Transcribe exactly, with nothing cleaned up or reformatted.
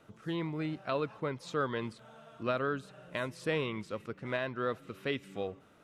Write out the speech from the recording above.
supremely eloquent sermons, letters, and sayings of the Commander of the Faithful